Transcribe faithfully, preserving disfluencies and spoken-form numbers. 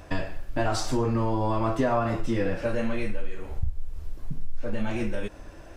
Me la sforno a Mattia Vanettiere. Frate, ma che davvero? Frate, ma che davvero?